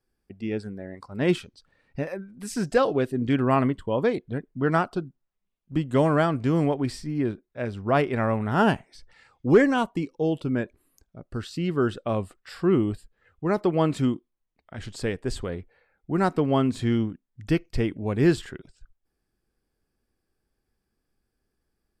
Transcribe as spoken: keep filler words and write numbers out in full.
ideas and their inclinations. And this is dealt with in Deuteronomy twelve eight. We're not to be going around doing what we see as, as right in our own eyes. We're not the ultimate uh, perceivers of truth. We're not the ones who, I should say it this way, we're not the ones who dictate what is truth.